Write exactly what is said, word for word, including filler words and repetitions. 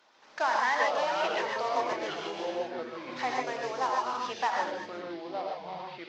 ก่อนหน้านี้ก็ยังคิดถึงตัวปกติใครจะไปรู้ล่ะว่าคิดแบบนั้น